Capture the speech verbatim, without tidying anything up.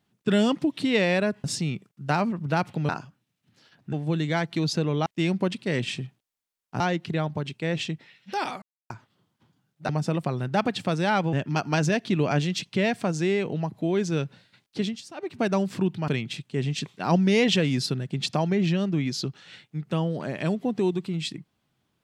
trampo que era, assim, dá, dá pra como... Ah, eu vou ligar aqui o celular e ter um podcast. Ah, e criar um podcast? Dá. Dá. O Marcelo fala, né? Dá pra te fazer? Ah, vou... é, mas é aquilo, a gente quer fazer uma coisa que a gente sabe que vai dar um fruto mais frente, que a gente almeja isso, né? Que a gente tá almejando isso. Então, é, é um conteúdo que a gente...